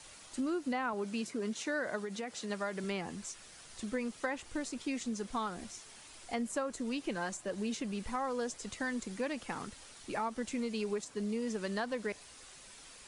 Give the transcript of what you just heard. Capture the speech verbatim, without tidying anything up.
To move now would be to ensure a rejection of our demands, to bring fresh persecutions upon us, and so to weaken us that we should be powerless to turn to good account the opportunity which the news of another great